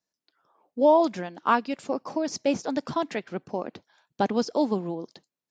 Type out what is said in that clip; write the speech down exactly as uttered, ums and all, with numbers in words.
Waldron argued for a course based on the contract report, but was overruled.